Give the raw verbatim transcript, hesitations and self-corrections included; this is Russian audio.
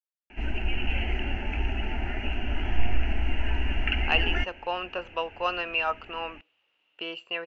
алиса комната с балконом и окном песня